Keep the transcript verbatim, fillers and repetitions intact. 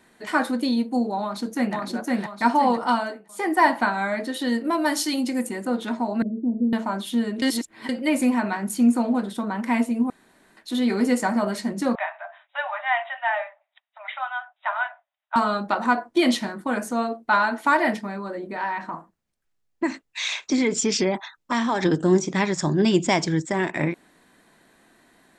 踏出第一步往往是最难的，最难。然后呃，现在反而就是慢慢适应这个节奏之后，我们健身房就是就是内心还蛮轻松，或者说蛮开心，或者就是有一些小小的成就感的。所以我现在正在怎么说呢？想要呃把它变成，或者说把它发展成为我的一个爱好。就是其实爱好这个东西，它是从内在就是自然而